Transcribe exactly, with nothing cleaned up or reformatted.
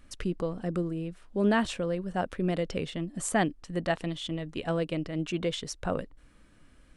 people, I believe, will naturally, without premeditation, assent to the definition of the elegant and judicious poet.